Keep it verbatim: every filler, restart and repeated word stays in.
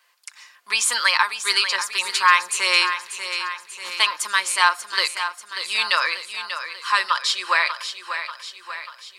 Recently, I've really just been trying to think to myself, look, you know how much you work.